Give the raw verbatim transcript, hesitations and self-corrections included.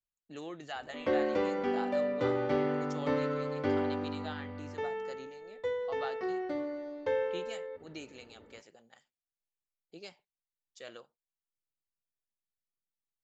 Load ज्यादा नहीं डालेंगे, ज्यादा हुआ कुछ और देख लेंगे, खाने पीने का आंटी से बात कर ही लेंगे और बाकी ठीक है वो देख लेंगे हम कैसे करना है। ठीक है चलो।